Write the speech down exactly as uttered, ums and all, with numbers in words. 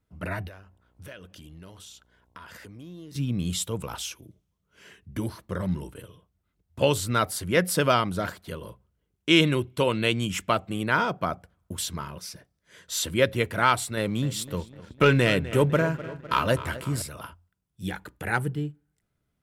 Brada, velký nos a chmíří místo vlasů. Duch promluvil. Poznat svět se vám zachtělo. Inu, to není špatný nápad, usmál se. Svět je krásné místo, plné dobra, ale taky zla. Jak pravdy,